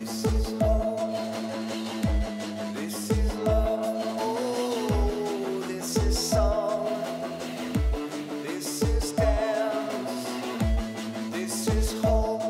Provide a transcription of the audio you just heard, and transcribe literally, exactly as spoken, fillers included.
This is love, this is love, oh, this is song, this is dance, this is hope.